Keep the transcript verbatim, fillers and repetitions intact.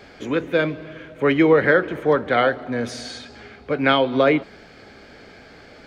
with them, for you were heretofore darkness, but now light.